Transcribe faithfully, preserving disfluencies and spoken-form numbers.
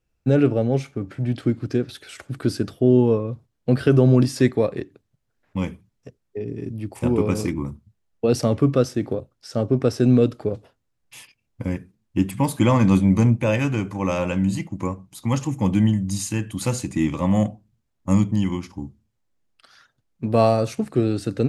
Nel, vraiment, je peux plus du tout écouter parce que je trouve que c'est trop euh, ancré dans mon lycée, quoi. Et, Ouais, et du c'est un coup, peu euh, passé, quoi. ouais, c'est un peu passé, quoi. C'est un peu passé de mode, quoi. Ouais. Et tu penses que là, on est dans une bonne période pour la, la musique ou pas? Parce que moi, je trouve qu'en deux mille dix-sept, tout ça, c'était vraiment un autre niveau, je trouve. Bah, je trouve que cette année,